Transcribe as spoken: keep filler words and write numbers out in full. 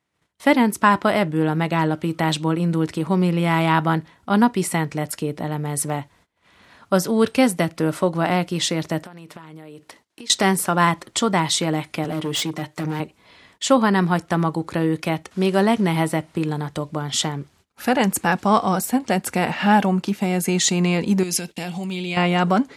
Ferenc pápa ebből a megállapításból indult ki homiliájában, a napi szentleckét elemezve. Az Úr kezdettől fogva elkísérte tanítványait. Isten szavát csodás jelekkel erősítette meg. Soha nem hagyta magukra őket, még a legnehezebb pillanatokban sem. Ferenc pápa a Szent Lecke három kifejezésénél időzött el homiliájában